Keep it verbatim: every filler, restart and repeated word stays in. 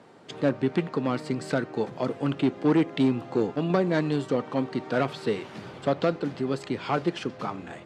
Doctor Vipin Kumar Singh sir को और उनकी पूरी टीम को Mumbai nine news dot com की तरफ से स्वतंत्र दिवस की हार्दिक शुभकामनाएं।